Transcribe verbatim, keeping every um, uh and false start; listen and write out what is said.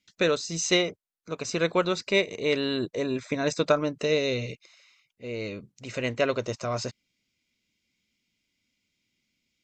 pero sí sé, lo que sí recuerdo es que el, el final es totalmente eh, diferente a lo que te estabas